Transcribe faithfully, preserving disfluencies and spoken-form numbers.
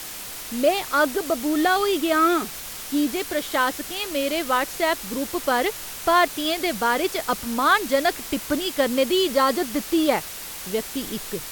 में अग्ग बबूला होई गेआ आं की जे प्रशासकें मेरे व्हाट्सऐप ग्रुप पर भारतियें दे बारे च अपमानजनक टिप्पनी करने दी इजाजत दित्ती ऐ। व्यक्ति इक